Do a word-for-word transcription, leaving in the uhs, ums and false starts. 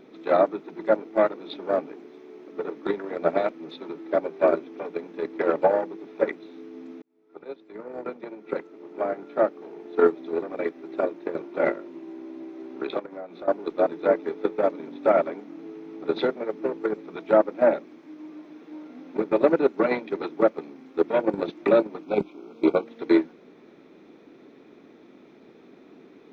His job is to become a part of his surroundings. A bit of greenery on the hat and a suit of camouflage clothing take care of all but the face. For this, the old Indian trick of applying charcoal serves to eliminate the telltale glare. The resulting ensemble is not exactly a Fifth Avenue styling, but is certainly appropriate for the job at hand. With the limited range of his weapon, the bowman must blend with nature if he hopes to be